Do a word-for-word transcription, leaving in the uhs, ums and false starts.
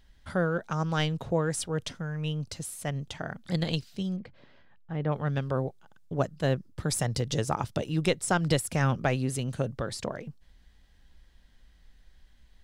her online course, Returning to Center. And I think, I don't remember what the percentage is off, but you get some discount by using code BIRTHSTORY.